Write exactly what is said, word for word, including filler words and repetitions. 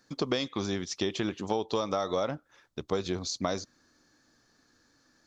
muito bem, inclusive, de skate. Ele voltou a andar agora, depois de uns mais